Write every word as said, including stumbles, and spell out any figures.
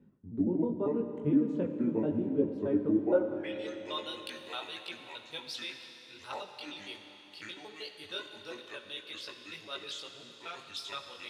दोनों पर खेल सेक्टर वाली वेबसाइटों पर मिलियन डॉलर के दावे के माध्यम से लाभ के लिए खेलों में इधर उधर करने के सपने वाले समूह का हिस्सा होने